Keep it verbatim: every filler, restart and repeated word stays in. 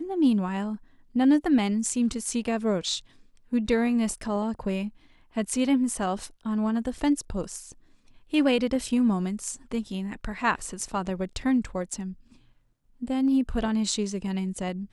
In the meanwhile, none of the men seemed to see Gavroche, who during this colloquy had seated himself on one of the fence posts. He waited a few moments, thinking that perhaps his father would turn towards him. Then he put on his shoes again and said,